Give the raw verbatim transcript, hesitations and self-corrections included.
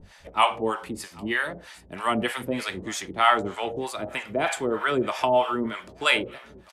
outboard piece of gear and run different things like acoustic guitars or vocals, I think that's where really the hall room and plate